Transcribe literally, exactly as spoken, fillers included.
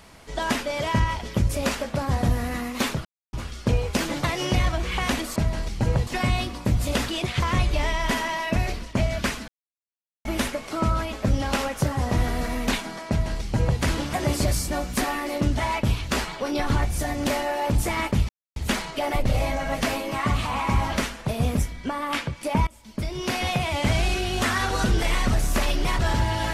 Thought that I could take the burn. I never had the strength to take it higher. Reach the point of no return, and there's just no turning back when your heart's under attack. Gonna give everything I have. It's my destiny.